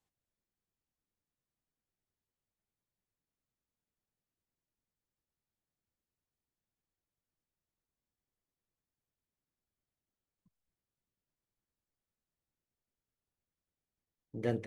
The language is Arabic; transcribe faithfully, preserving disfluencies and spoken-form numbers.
ده انت